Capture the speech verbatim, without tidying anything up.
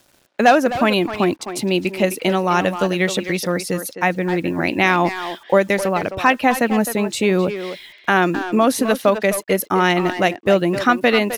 that was a poignant point to me, because in a lot of the leadership resources I've been reading right now, or there's a lot of podcasts I'm listening to, um, most of the focus is on like building confidence